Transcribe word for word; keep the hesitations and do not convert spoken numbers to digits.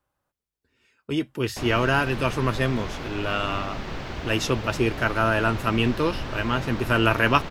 Oye, pues si ahora de todas formas vemos la, la eShop va a seguir cargada de lanzamientos, además empiezan las rebajas.